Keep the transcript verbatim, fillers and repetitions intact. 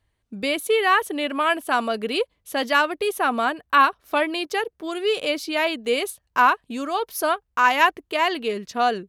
बेसी रास निर्माण सामग्री, सजावटी समान आ फर्नीचर पूर्वी एशियाई देश आ यूरोप सँ आयात कयल गेल छल।